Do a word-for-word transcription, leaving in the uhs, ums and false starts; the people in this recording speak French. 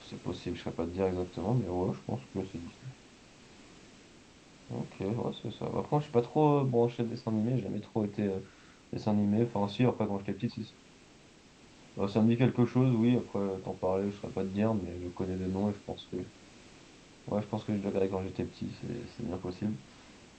C'est possible, je ne saurais pas te dire exactement, mais ouais, je pense que c'est Disney. Ok, ouais, c'est ça. Après, moi, je suis pas trop euh, branché dessin animé, j'ai jamais trop été euh, dessin animé. Enfin, si, après, quand j'étais petit, si. Euh, ça me dit quelque chose, oui, après, euh, t'en parler, je saurais pas te dire, mais je connais le nom et je pense que. Ouais, je pense que je l'ai regardé quand j'étais petit, c'est c'est bien possible.